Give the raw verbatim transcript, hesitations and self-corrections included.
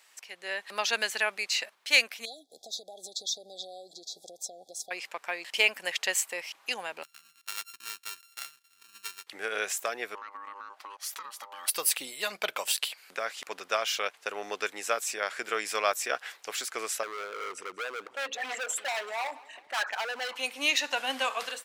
kiedy możemy zrobić pięknie. To się bardzo cieszymy, że dzieci wrócą do swoich pokoi pięknych, czystych i umeblowanych. W jakim stanie? Stocki, Jan Perkowski. Dachy, poddasze, termomodernizacja, hydroizolacja, to wszystko zostało zrobione. Te drzwi zostają, tak, ale najpiękniejsze to będą od